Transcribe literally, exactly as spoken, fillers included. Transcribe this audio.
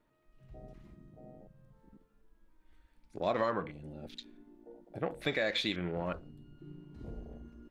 A lot of armor gain left. I don't think I actually even want